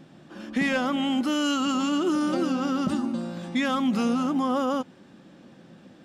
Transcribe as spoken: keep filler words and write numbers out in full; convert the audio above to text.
Yandım, yandım ah.